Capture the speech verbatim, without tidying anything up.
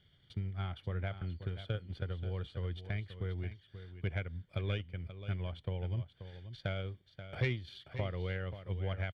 and asked what had happened to a certain set of water storage tanks where we'd, we'd had a, a leak and, and lost all of them. So he's quite aware of, of what happened.